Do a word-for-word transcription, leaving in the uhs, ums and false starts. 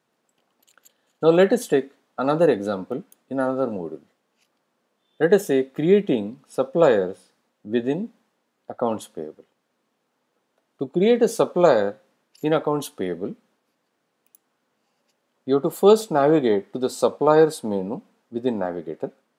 Now let us take another example in another module. Let us say creating suppliers within accounts payable. To create a supplier in accounts payable, you have to first navigate to the suppliers menu within Navigator.